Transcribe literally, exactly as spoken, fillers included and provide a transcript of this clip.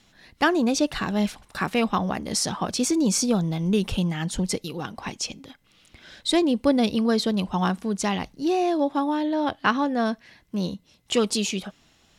当你那些卡费卡费还完的时候，其实你是有能力可以拿出这一万块钱的。所以你不能因为说你还完负债了，耶，我还完了，然后呢，你就继续